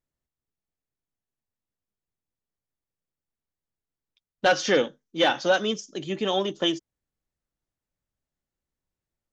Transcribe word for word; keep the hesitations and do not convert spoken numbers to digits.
That's true. Yeah. So that means like you can only place